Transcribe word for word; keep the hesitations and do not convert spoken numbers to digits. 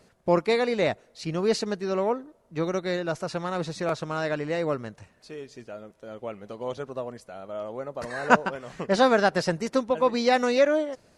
¿Por qué Galilea? Si no hubiese metido el gol, yo creo que esta semana hubiese sido la semana de Galilea igualmente. Sí, sí, tal, tal cual. Me tocó ser protagonista. Para lo bueno, para lo malo, bueno. Eso es verdad. ¿Te sentiste un poco villano y héroe?